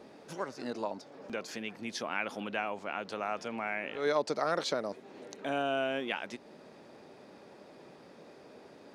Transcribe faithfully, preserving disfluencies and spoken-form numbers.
wordt in het land. Dat vind ik niet zo aardig om me daarover uit te laten, maar... Wil je altijd aardig zijn dan? Uh, ja, dit...